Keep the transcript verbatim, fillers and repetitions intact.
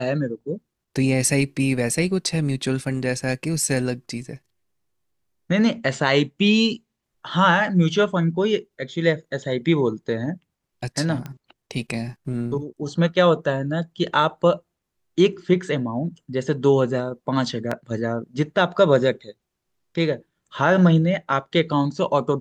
है मेरे को। तो ये एस आई पी वैसा ही कुछ है, म्यूचुअल फंड जैसा, कि उससे अलग चीज़ है? नहीं नहीं, एस आई पी, हाँ म्यूचुअल फंड को ही एक्चुअली एस आई पी बोलते हैं, है अच्छा। ना। ठीक है। तो हम्म। उसमें क्या होता है ना कि आप एक फिक्स अमाउंट, जैसे दो हजार, पांच हजार हजार, जितना आपका बजट है, ठीक है, हर महीने आपके अकाउंट से ऑटो